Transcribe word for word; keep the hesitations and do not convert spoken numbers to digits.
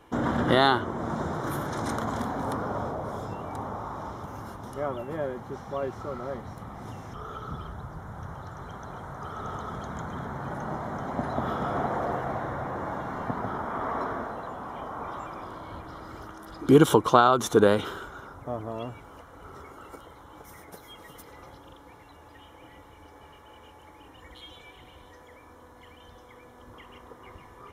Yeah. Yeah, yeah, it just flies so nice. Beautiful clouds today. Uh-huh.